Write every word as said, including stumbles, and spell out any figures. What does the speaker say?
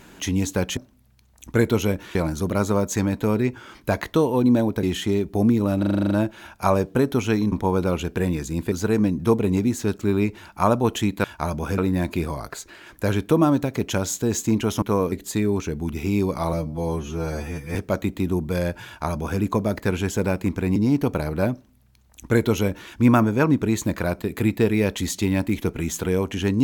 či nestačí, pretože je len zobrazovacie metódy, tak to oni majú takiejšie pomílené, ale pretože im povedal, že preniesť infekciu, zrejme dobre nevysvetlili, alebo čítali, alebo herili nejaký hoax. Takže to máme také časté s tým, čo som to infekciu, že buď há í vé, alebo že hepatitidu B, alebo helikobakter, že sa dá tým preniesť. Nie je to pravda. Pretože my máme veľmi prísne kritériá čistenia týchto prístrojov, čiže